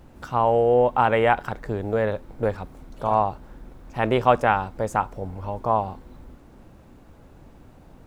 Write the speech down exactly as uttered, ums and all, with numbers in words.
เขาอารยะขัดขืนด้วยด้วยครับก็แทนที่เขาจะไปสระผมเขาก็